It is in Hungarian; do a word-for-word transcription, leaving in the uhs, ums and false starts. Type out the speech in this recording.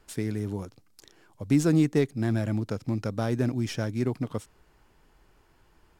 fél év volt. A bizonyíték nem erre mutat, mondta Biden újságíróknak a